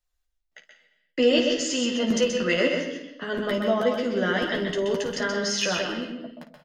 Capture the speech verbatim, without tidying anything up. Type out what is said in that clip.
Beth sydd yn digwydd pan mae moleciwlau yn dod o dan straen?